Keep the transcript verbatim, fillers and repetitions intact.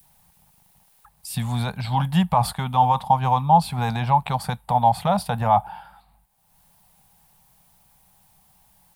Si vous, je vous le dis parce que dans votre environnement, si vous avez des gens qui ont cette tendance-là, c'est-à-dire à